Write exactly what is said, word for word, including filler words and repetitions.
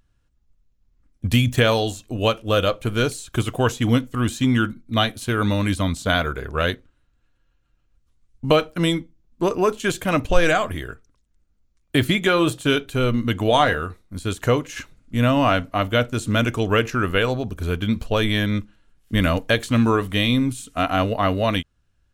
details what led up to this, because of course he went through senior night ceremonies on Saturday, right? But I mean, let, let's just kind of play it out here. If he goes to, to McGuire and says, Coach, you know, I've, I've got this medical redshirt available because I didn't play in, you know, X number of games. I, I, I want to